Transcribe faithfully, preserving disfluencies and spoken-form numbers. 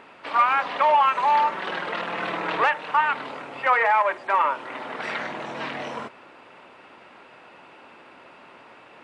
Ross, go on home. Let Pops show you how it's done.